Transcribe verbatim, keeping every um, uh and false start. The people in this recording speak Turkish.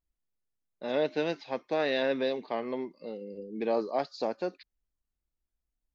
Evet, evet, hatta yani benim karnım e, biraz aç zaten.